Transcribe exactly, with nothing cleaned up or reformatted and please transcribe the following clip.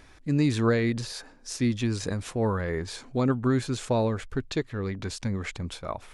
In these raids, sieges, and forays, one of Bruce's followers particularly distinguished himself.